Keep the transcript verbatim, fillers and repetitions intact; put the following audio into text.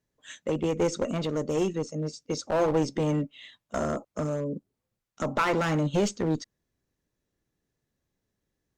They did this with Angela Davis, and it's, it's always been uh, uh, a byline in history.